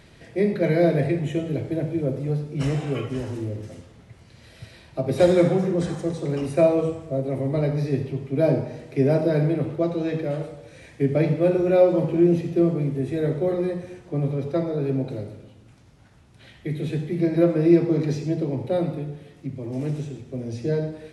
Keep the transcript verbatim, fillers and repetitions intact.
encargada de la ejecución de las penas privativas y no privativas de libertad. A pesar de los múltiples esfuerzos realizados para transformar la crisis estructural que data de al menos cuatro décadas, el país no ha logrado construir un sistema penitenciario acorde con nuestros estándares democráticos. Esto se explica en gran medida por el crecimiento constante y por momentos exponencial